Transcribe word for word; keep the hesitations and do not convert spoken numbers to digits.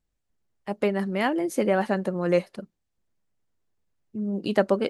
Apenas me hablen sería bastante molesto. Mm, Y tampoco,